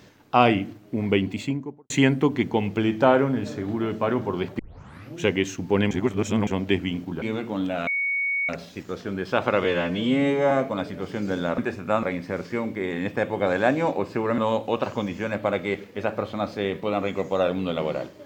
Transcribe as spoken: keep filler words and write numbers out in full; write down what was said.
hay un veinticinco por ciento que completaron el seguro de paro por despido. O sea que suponemos que estos son, son desvinculados. Tiene que ver con la situación de zafra veraniega, con la situación de la reinserción que en esta época del año, o seguramente otras condiciones para que esas personas se puedan reincorporar al mundo laboral.